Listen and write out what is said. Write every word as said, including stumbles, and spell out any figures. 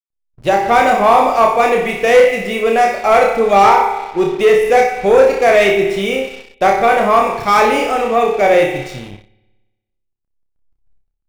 जखन हम अपन बीतैत जीवनक अर्थ वा उद्देश्यक खोज करैत छी तखन हम खाली अनुभव करैत छी।